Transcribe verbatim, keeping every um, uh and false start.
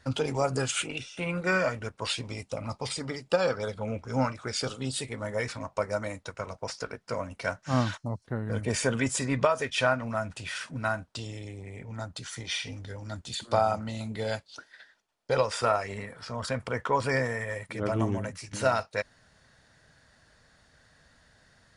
quanto riguarda il phishing, hai due possibilità. Una possibilità è avere comunque uno di quei servizi che magari sono a pagamento per la posta elettronica, Ah, ok. perché i servizi di base hanno un anti, un anti, un anti-phishing, un Mm, anti-spamming, però sai, sono sempre cose che vanno gratuito. Mm. monetizzate.